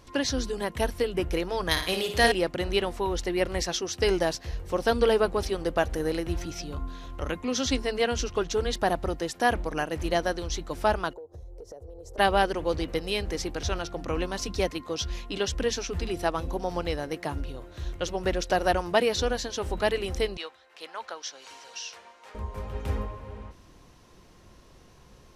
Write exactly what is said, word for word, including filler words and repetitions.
Presos de una cárcel de Cremona, en Italia, prendieron fuego este viernes a sus celdas, forzando la evacuación de parte del edificio. Los reclusos incendiaron sus colchones para protestar por la retirada de un psicofármaco que se administraba a drogodependientes y personas con problemas psiquiátricos y los presos utilizaban como moneda de cambio. Los bomberos tardaron varias horas en sofocar el incendio, que no causó heridos.